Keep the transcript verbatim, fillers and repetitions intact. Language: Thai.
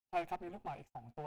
ใช่ครับมีลูกหมากอีกสองตัว